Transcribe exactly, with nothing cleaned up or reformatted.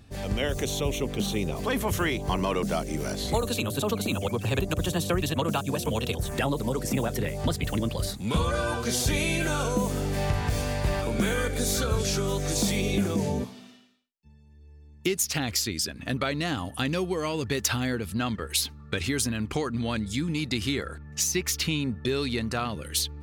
America's Social Casino. Play for free on Moto dot U S. Moto Casinos, the social casino. Void where prohibited. No purchase necessary. Visit Moto dot U S for more details. Download the Moto Casino app today. Must be twenty-one plus. Moto Casino. America's Social Casino. It's tax season, and by now, I know we're all a bit tired of numbers. But here's an important one you need to hear. sixteen billion dollars.